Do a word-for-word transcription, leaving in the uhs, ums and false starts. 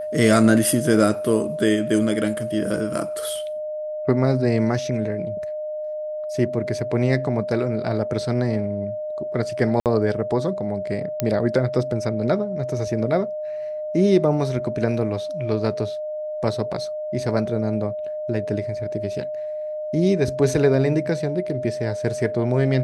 eh, análisis de datos de, de una gran cantidad de datos. Fue más de machine learning. Sí, porque se ponía como tal en- a la persona en, por así que en modo de reposo, como que, mira, ahorita no estás pensando en nada, no estás haciendo nada, y vamos recopilando los, los datos paso a paso, y se va entrenando la inteligencia artificial. Y después se le da la indicación de que empiece a hacer ciertos movimientos